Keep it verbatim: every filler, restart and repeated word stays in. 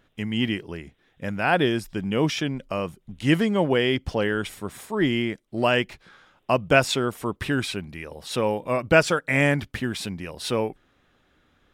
immediately, and that is the notion of giving away players for free, like a Boeser for Pearson deal. So uh, Boeser and Pearson deal. So